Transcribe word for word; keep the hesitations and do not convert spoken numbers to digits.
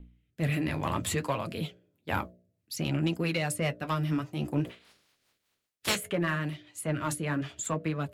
perheneuvolan psykologi. Ja siinä on niin kuin idea se, että vanhemmat niin kuin keskenään sen asian sopivat